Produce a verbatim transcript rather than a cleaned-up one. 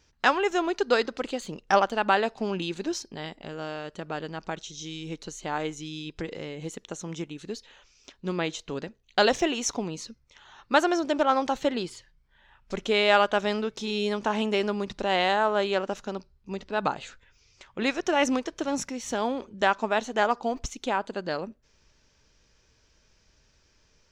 É um livro muito doido porque, assim, ela trabalha com livros, né? Ela trabalha na parte de redes sociais e é, receptação de livros numa editora. Ela é feliz com isso, mas ao mesmo tempo ela não tá feliz. Porque ela tá vendo que não tá rendendo muito pra ela e ela tá ficando muito pra baixo. O livro traz muita transcrição da conversa dela com o psiquiatra dela.